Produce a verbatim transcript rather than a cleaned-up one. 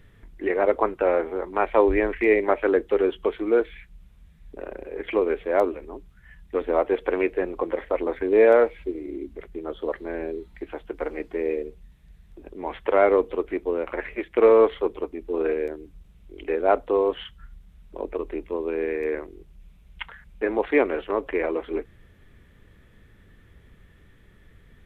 llegar a cuantas más audiencia y más electores posibles eh, es lo deseable, ¿no? Los debates permiten contrastar las ideas y Bertín Osborne quizás te permite mostrar otro tipo de registros, otro tipo de, de datos, otro tipo de, de emociones, ¿no? Que a los